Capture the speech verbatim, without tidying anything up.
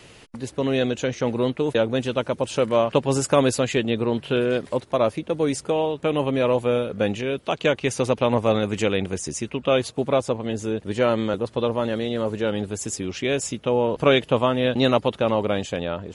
Dysponujemy częścią gruntów. Jak będzie taka potrzeba, to pozyskamy sąsiednie grunty od parafii. To boisko pełnowymiarowe będzie tak, jak jest to zaplanowane w Wydziale Inwestycji. Tutaj współpraca pomiędzy Wydziałem Gospodarowania Mieniem a Wydziałem Inwestycji już jest i to projektowanie nie napotka na ograniczenia.